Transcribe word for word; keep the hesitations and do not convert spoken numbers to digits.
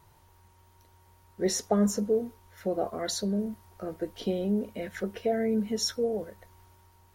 Responsible for the arsenal of the king and for carrying his sword.